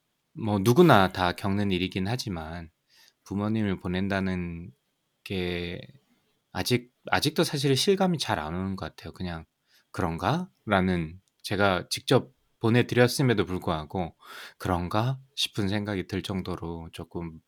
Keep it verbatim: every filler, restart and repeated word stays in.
뭐 누구나 다 겪는 일이긴 하지만 부모님을 보낸다는 게 아직 아직도 사실 실감이 잘 안 오는 것 같아요. 그냥 '그런가?'라는 제가 직접 보내 드렸음에도 불구하고 '그런가?' 싶은 생각이 들 정도로 쪼끔